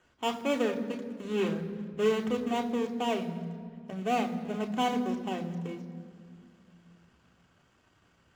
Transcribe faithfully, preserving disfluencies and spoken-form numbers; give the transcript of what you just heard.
After their sixth year, they were took Master of Science, and then the Mechanical Sciences.